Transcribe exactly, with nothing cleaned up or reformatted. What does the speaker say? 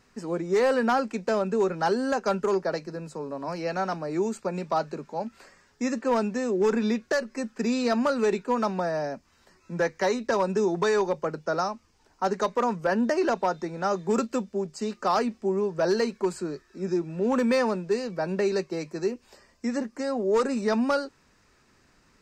ஒரு ஏழு நாள் கிட்ட வந்து ஒரு நல்ல கண்ட்ரோல் கிடைக்குதுன்னு சொல்லணும். ஏன்னா நம்ம யூஸ் பண்ணி பார்த்துருக்கோம். இதுக்கு வந்து ஒரு லிட்டருக்கு த்ரீ எம்எல் வரைக்கும் நம்ம இந்த கைட்டை வந்து உபயோகப்படுத்தலாம். அதுக்கப்புறம் வெண்டையில பாத்தீங்கன்னா குருத்து பூச்சி, காய்ப்புழு, வெள்ளை கொசு இது மூணுமே வந்து வெண்டையில கேக்குது. இதற்கு ஒரு எம்எல்